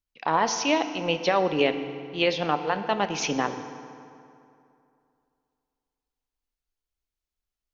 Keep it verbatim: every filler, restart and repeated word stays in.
a Àsia i Mitjà Orient i és una planta medicinal.